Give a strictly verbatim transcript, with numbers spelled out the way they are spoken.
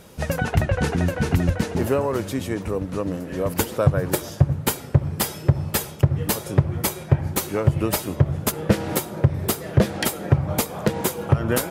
If I want to teach you drum drumming, you have to start like this. Nothing. Just those two. And then